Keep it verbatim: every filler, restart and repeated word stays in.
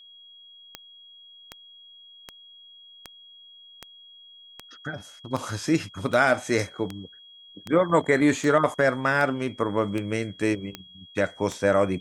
Ma sì, può darsi, ecco. Il giorno che riuscirò a fermarmi, probabilmente mi, ci accosterò di